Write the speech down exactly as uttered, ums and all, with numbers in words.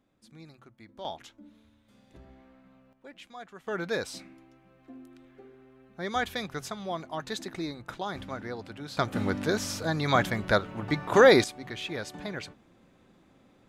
its meaning could be bought, which might refer to this. Now you might think that someone artistically inclined might be able to do something with this, and you might think that it would be Grace because she has painter's